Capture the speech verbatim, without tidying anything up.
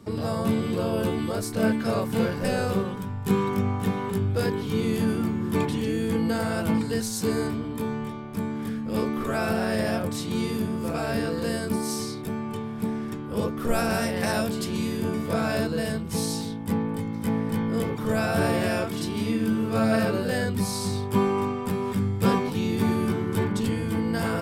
Long Lord, must I call for help? But you do not listen, or cry out to you violence, or cry out to you violence, or cry out to you violence.